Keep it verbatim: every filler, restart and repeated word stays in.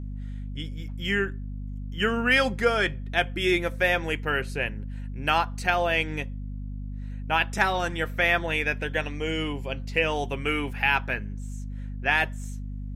You're, you're real good at being a family person. Not telling... Not telling your family that they're gonna move until the move happens. That's...